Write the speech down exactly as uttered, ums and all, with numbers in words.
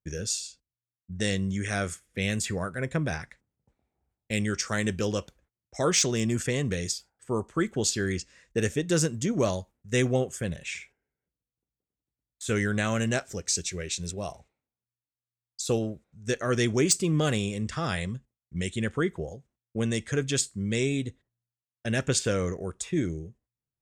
do this, then you have fans who aren't going to come back, and you're trying to build up partially a new fan base for a prequel series that if it doesn't do well, they won't finish. So you're now in a Netflix situation as well. So th- are they wasting money and time making a prequel when they could have just made an episode or two